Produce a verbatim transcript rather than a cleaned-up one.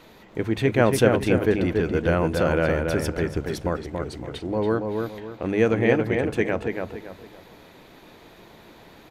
If we take out seventeen fifty to the downside, I anticipate that this market goes much lower. On the other hand, if we can take out